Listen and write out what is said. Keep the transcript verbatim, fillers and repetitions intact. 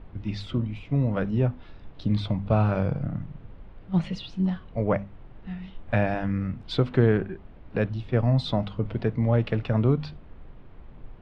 des solutions, on va dire, qui ne sont pas... Euh... Pensée suicidaire. Ouais. Ah oui. Euh, sauf que la différence entre peut-être moi et quelqu'un d'autre,